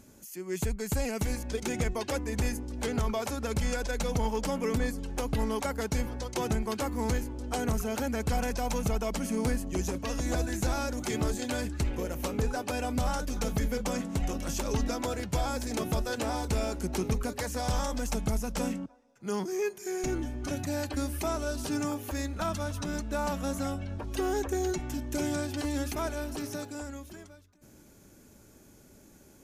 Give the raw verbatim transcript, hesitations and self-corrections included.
Se wish que sem a vez, liguei pra quatro e disse que não bato daqui até que eu honro o compromisso. Tô com lugar cativo, podem contar com isso. A nossa renda é cara e tava usada pro juiz. E hoje é pra realizar o que imaginei. Por a família beira mar, tudo a viver bem. Toda saúde, amor e paz e não falta nada. Que tudo que aquece a alma esta casa tem. Não entendo pra que é que falas se no final vais me dar razão. Tô atento, tenho as minhas falhas e sei que no fim vais...